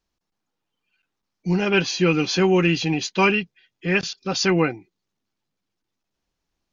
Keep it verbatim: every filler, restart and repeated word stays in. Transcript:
Una versió del seu origen històric és la següent.